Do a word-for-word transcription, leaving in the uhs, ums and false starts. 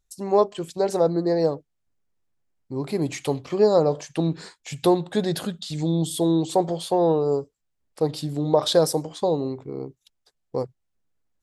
six mois, puis au final, ça va mener rien. Mais ok, mais tu tentes plus rien, alors tu tombes, tu tentes que des trucs qui vont sont cent pour cent, euh, enfin, qui vont marcher à cent pour cent. Donc, euh, ouais.